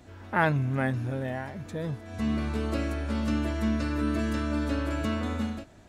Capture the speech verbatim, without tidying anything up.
and mentally active.